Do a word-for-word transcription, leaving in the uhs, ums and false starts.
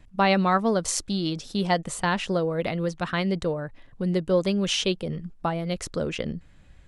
By a marvel of speed, he had the sash lowered and was behind the door when the building was shaken by an explosion.